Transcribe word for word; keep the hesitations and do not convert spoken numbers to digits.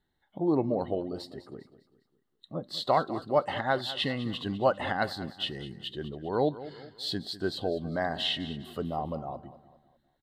a little more holistically. Let's start with what has changed and what hasn't changed in the world since this whole mass shooting phenomenon